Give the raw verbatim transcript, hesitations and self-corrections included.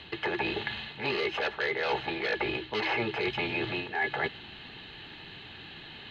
to the V H F radio via the Ocean K J U V nine twenty.